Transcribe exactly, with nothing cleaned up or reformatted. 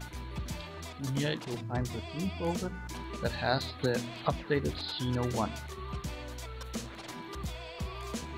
And here you'll find the theme folder that has the updated Xeno one.